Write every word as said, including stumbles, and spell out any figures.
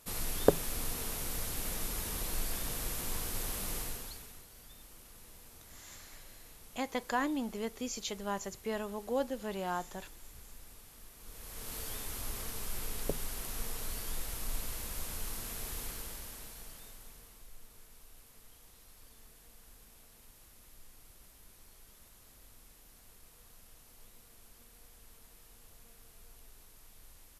Это камень две тысячи двадцать первого года, вариатор.